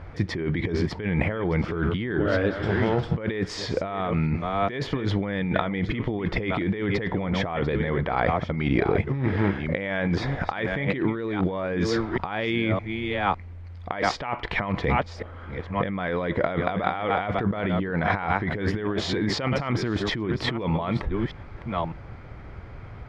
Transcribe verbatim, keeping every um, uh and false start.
to it because it's been in heroin for years. Right. Mm-hmm. But it's um, uh, this was when I mean people would take they would take one shot of it and they would die immediately. Mm-hmm. And I think it really was I yeah I stopped counting in my like uh, about, after about a year and a half because there was sometimes there was two two a month.